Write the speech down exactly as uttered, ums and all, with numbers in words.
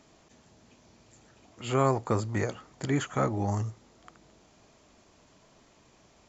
жалко сбер тришка огонь